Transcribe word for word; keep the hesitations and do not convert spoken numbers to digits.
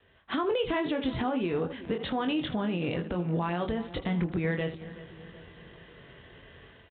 How many times do I have to tell you that twenty twenty is the wildest and weirdest